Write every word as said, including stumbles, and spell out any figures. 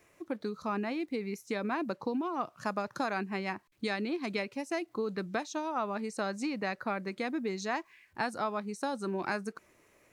پرتوخانه پیویستیامه به کما خباتکاران هیا. یعنی اگر کسی که دبشا آواهی سازی در کاردگه ببیجه از آواهی سازمو از